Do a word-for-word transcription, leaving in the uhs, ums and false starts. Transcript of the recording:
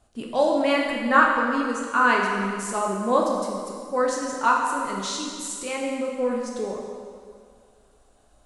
The old man could not believe his eyes when he saw the multitudes of horses, oxen, and sheep standing before his door.